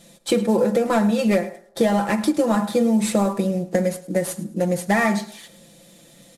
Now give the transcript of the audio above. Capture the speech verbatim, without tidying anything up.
Tipo, eu tenho uma amiga que ela. Aqui tem uma, aqui num shopping da minha, da, da minha cidade.